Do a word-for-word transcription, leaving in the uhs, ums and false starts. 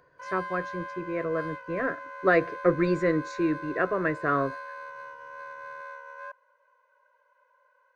stop watching T V at eleven p.m. like a reason to beat up on myself.